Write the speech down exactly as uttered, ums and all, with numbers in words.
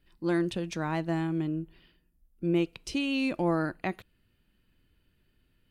learn to dry them and make tea or ex-